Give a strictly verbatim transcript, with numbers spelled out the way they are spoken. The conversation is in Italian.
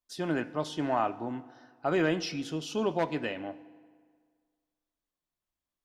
La produzione del prossimo album aveva inciso solo poche demo.